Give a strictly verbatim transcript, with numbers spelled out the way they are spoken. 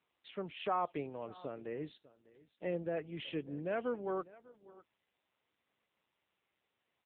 from shopping on Sundays, and that you should never work